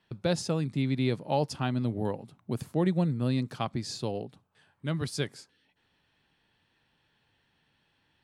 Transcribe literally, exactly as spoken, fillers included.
the best-selling D V D of all time in the world, with forty-one million copies sold. Number six.